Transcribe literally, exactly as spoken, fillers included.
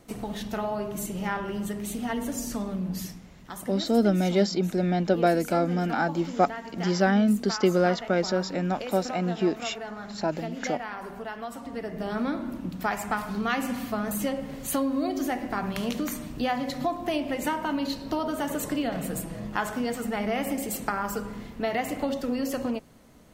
Also, the measures implemented by the government are designed to stabilize prices and not cause any huge sudden drop. A nossa primeira-dama faz parte do Mais Infância, são muitos equipamentos e a gente contempla exatamente todas essas crianças. As crianças merecem esse espaço, merecem construir o seu conhecimento.